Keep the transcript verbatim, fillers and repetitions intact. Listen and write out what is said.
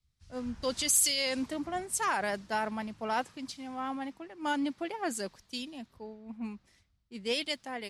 tot ce se întâmplă în țară, dar manipulat când cineva manipulează cu tine, cu ideile tale,